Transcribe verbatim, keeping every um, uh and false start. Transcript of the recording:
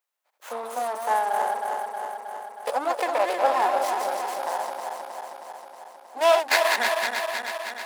そんなさって思ってたよりご飯美味しそうでしたね。